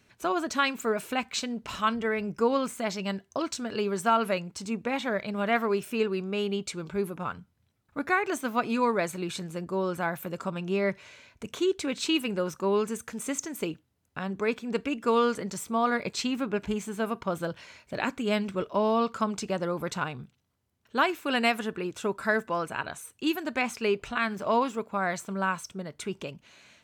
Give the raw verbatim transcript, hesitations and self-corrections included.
It's always a time for reflection, pondering, goal setting and ultimately resolving to do better in whatever we feel we may need to improve upon. Regardless of what your resolutions and goals are for the coming year, the key to achieving those goals is consistency and breaking the big goals into smaller, achievable pieces of a puzzle that at the end will all come together over time. Life will inevitably throw curveballs at us. Even the best laid plans always require some last minute tweaking.